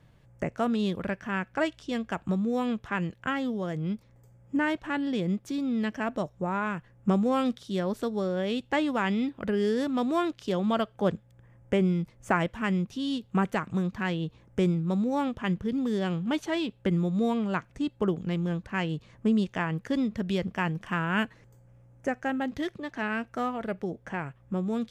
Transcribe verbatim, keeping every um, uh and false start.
แต่ก็มีราคาใกล้เคียงกับมะม่วงพันธุ์อ้ายเหวินนายพันเหรียญจิ้นนะคะบอกว่ามะม่วงเขียวเสวยไต้หวันหรือมะม่วงเขียวมรกตเป็นสายพันธุ์ที่มาจากเมืองไทยเป็นมะม่วงพันธุ์พื้นเมืองไม่ใช่เป็นมะม่วงหลักที่ปลูกในเมืองไทยไม่มีการขึ้นทะเบียนการค้าจากการบันทึกนะคะก็ระบุค่ะมะม่วง